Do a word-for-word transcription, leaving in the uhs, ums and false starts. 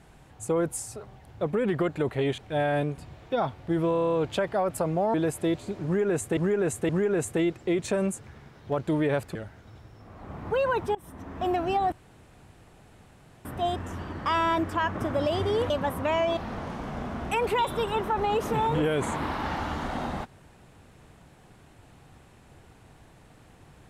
So it's a pretty good location, and yeah, we will check out some more real estate, real estate, real estate, real estate agents. What do we have to hear? We were just in the real estate and talked to the lady. It was very interesting information. Yes.